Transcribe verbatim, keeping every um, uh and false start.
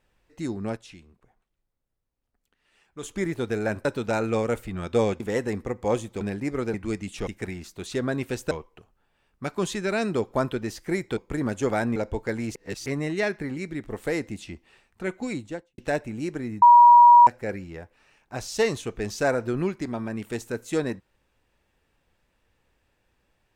uno a cinque. Lo spirito dell'antato da allora fino ad oggi, veda in proposito nel libro dei due diciotto di Cristo, si è manifestato. Ma considerando quanto descritto prima Giovanni l'Apocalisse e negli altri libri profetici, tra cui i già citati libri di Zaccaria, ha senso pensare ad un'ultima manifestazione